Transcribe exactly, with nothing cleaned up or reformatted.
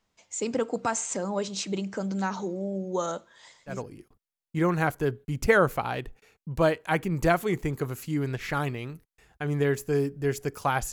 Sem preocupação, a gente brincando na rua. Settle you. You don't have to be terrified, but I can definitely think of a few in The Shining. I mean, there's the there's the classic